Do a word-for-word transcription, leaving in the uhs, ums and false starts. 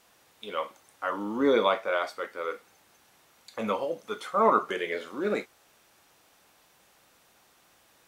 you know, I really like that aspect of it. And the whole, the turn order bidding is really